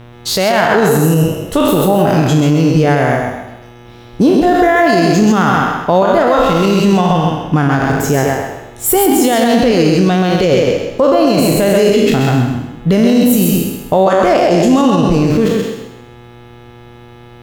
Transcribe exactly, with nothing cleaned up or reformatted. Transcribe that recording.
hyɛ a ozimu toto ho ma adwumani biara nyimpa biara yɛ adwuma a ɔwɔ dɛ wɔhwɛ ne adwuma ho ma na akotia sentira nyimpa yɛ adwuma ne dɛ obɛnya sika dɛ twitwa no dɛm nti ɔwɔ dɛ adwuma mu mpanyinfo